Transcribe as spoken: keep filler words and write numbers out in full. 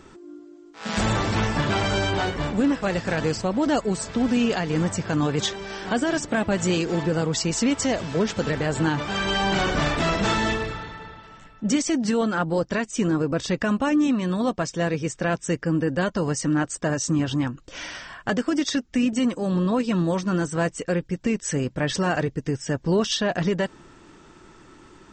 Вы на хвалях радыё «Свабода», у студыі Алена Ціхановіч. А зараз пра падзеі ў Беларусі і свеце больш падрабязна. Дзесяць дзён або траціна выбарчай кампаніі мінула пасля рэгістрацыі кандыдатаў васямнаццатага снежня. Адыходзячы тыдзень у многім можна назваць рэпетыцыяй. Прайшла рэпетыцыя плошча, глядача.